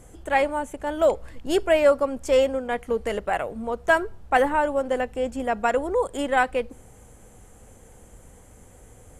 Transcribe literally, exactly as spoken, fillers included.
త్రైమాసికంలో ఈ ప్రయోగం చేయనున్నట్లు తెలిపారు. మొత్తం పదహారు వందల కేజీల బరువును ఈ రాకెట్